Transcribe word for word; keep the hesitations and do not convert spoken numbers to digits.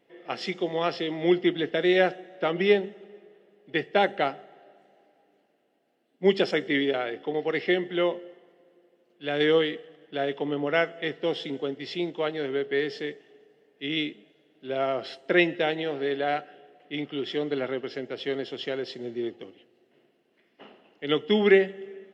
así como hace múltiples tareas, también destaca muchas actividades, como por ejemplo la de hoy, la de conmemorar estos cincuenta y cinco años de B P S y los treinta años de la inclusión de las representaciones sociales en el directorio. En octubre